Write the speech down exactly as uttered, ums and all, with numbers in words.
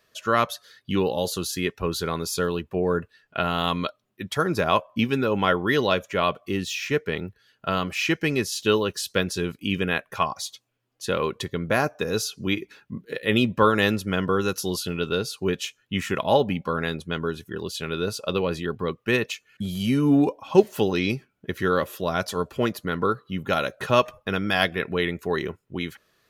drops, you will also see it posted on the Surly board. Um, it turns out, even though my real life job is shipping, um, shipping is still expensive even at cost. So to combat this, we any Burn Ends member that's listening to this, which you should all be Burn Ends members if you're listening to this, otherwise you're a broke bitch. You hopefully, if you're a Flats or a Points member, you've got a cup and a magnet waiting for you. We've